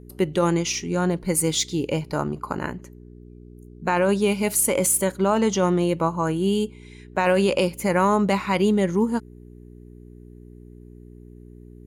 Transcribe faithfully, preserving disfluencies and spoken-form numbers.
به دانشجویان پزشکی اهدا می‌کنند. برای حفظ استقلال جامعه بهایی، برای احترام به حریم روح